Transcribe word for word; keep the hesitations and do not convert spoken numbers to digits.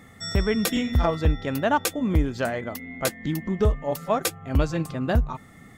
Seventeen thousand के अंदर आपको मिल जाएगा। But due to the offer Amazon के अंदर